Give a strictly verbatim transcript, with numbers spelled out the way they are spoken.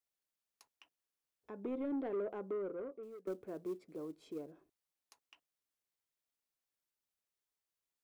Abiriyo ndalo aboro iyudo prabich gauchiel.